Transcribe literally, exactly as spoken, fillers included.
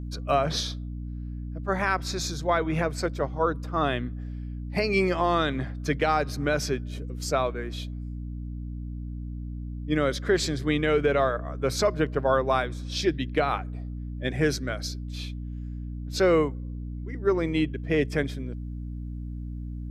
us. And perhaps this is why we have such a hard time hanging on to God's message of salvation. You know, as Christians, we know that our the subject of our lives should be God and His message. So we really need to pay attention to